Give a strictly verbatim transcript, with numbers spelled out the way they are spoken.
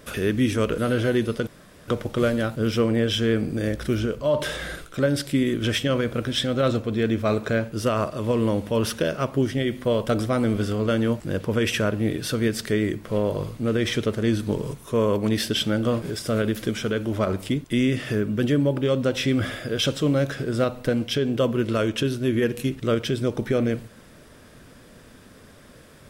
Bizior należeli do tego pokolenia żołnierzy, którzy od klęski wrześniowej praktycznie od razu podjęli walkę za wolną Polskę, a później po tak zwanym wyzwoleniu, po wejściu armii sowieckiej, po nadejściu totalizmu komunistycznego stanęli w tym szeregu walki i będziemy mogli oddać im szacunek za ten czyn dobry dla ojczyzny, wielki dla ojczyzny okupionej